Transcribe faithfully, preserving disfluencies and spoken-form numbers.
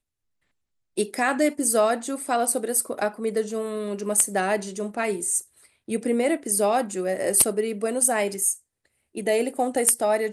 E cada episódio fala sobre as co- a comida de, um, de uma cidade, de um país. E o primeiro episódio é é sobre Buenos Aires. E daí ele conta a história